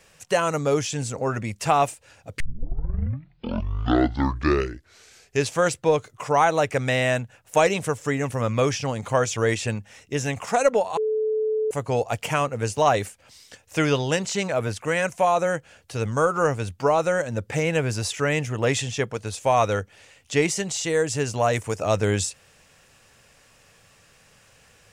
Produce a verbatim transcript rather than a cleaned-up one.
down emotions in order to be tough. Another day. His first book, Cry Like a Man, Fighting for Freedom from Emotional Incarceration, is an incredible account of his life, through the lynching of his grandfather to the murder of his brother and the pain of his estranged relationship with his father. Jason shares his life with others.